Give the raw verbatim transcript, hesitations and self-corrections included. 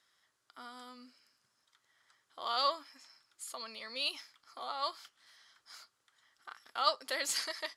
Um, hello? Someone near me? Hello? Oh, there's